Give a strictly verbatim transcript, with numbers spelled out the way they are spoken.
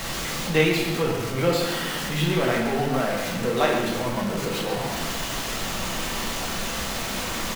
There is people, because usually when I go home, right, the light is on on the first floor.